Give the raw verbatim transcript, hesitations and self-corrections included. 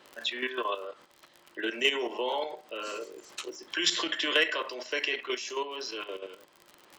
le nez au vent. Euh, c'est plus structuré quand on fait quelque chose. Euh,